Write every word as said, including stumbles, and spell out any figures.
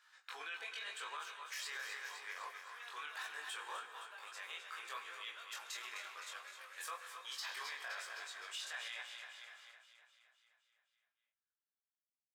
돈을 뺏기는 쪽은 규제가 되는 거고요. 돈을 받는 쪽은 굉장히 긍정적인 정책이 되는 거죠. 그래서 이 작용에 따라서도 지금 시장에